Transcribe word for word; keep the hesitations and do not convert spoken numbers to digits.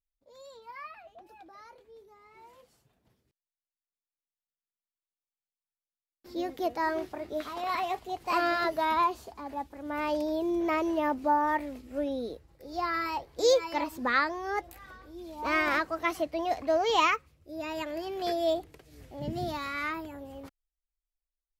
Iya, untuk Barbie guys. Yuk kita pergi. Ayo, ayo kita. Ah guys, ada permainannya Barbie. Iya. Ih, iya, keras iya. banget. Iya. Nah, aku kasih tunjuk dulu ya. Iya, yang ini. Yang ini ya, yang ini.